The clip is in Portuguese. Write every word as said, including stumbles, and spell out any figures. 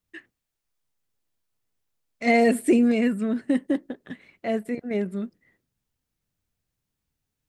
É assim mesmo. É assim mesmo.